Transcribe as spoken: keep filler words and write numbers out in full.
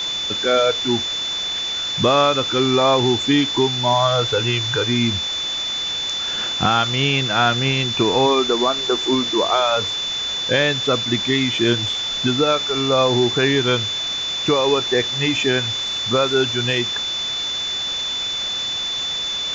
wabarakatuh. Barakallahu fikum Maulana Salim Kareem. Ameen, Ameen to all the wonderful du'as and supplications. Jazakallahu khairan to our technician, Brother Junaid.